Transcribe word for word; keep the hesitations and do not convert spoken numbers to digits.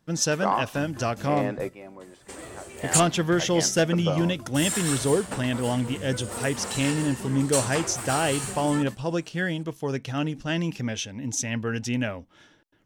seven F M dot com. And again, we're just going to the controversial seventy-unit glamping resort planned along the edge of Pipes Canyon and Flamingo Heights died following a public hearing before the County Planning Commission in San Bernardino.